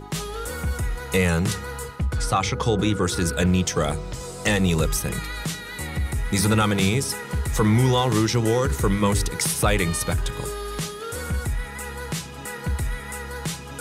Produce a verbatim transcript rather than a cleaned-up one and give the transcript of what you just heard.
and Sasha Colby versus Anitra, any lip sync. These are the nominees for Moulin Rouge Award for Most Exciting Spectacle.